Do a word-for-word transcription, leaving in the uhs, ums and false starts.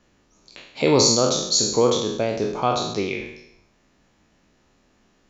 He was not supported by the party there.